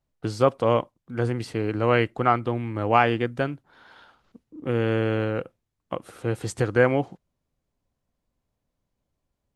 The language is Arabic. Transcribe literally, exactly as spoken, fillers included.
بالظبط اه، لازم يس... اللي هو يكون عندهم وعي جدا آه، في في استخدامه.